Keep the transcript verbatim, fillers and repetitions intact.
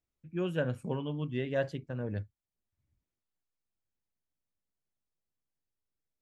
Diyoruz yani sorunu bu diye gerçekten öyle.